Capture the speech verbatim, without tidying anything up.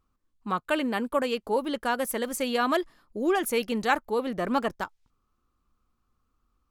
மக்களின் நன்கொடையை கோவிலுக்காக செலவு செய்யாமல் ஊழல் செய்கின்றார் கோவில் தர்மகர்த்தா.